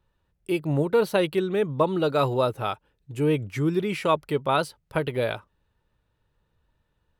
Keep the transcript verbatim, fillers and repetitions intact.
एक मोटर-साइकिल में बम लगा हुआ था जो एक ज्वैलरी शॉप के पास फट गया।